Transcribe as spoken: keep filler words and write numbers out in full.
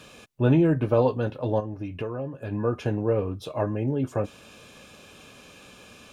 Linear development along the Durham and Merton roads are mainly frontage.